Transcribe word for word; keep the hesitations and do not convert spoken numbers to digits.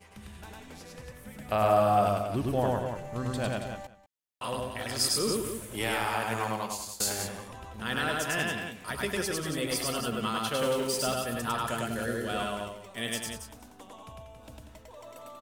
Uh, lukewarm. Room ten. Oh, as a spoof. Yeah, I don't know what else to say. nine out of ten. I think this movie makes fun of the macho stuff in Top Gun very well. And it's...